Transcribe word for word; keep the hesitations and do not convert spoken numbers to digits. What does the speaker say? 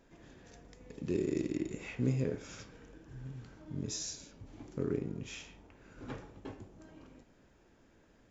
they may have misarranged